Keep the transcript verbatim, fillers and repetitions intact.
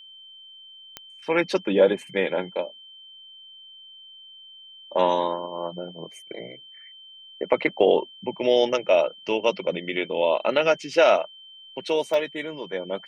それちょっと嫌ですね、なんか。ああ、なるほどですね。やっぱ結構僕もなんか動画とかで見るのは、あながちじゃあ、誇張されているのではなく